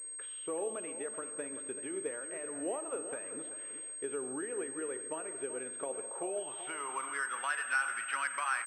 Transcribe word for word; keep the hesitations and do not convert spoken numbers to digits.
So many different things to do there, and one of the things is a really, really fun exhibit. It's called the Cool Zoo, and we are delighted now to be joined by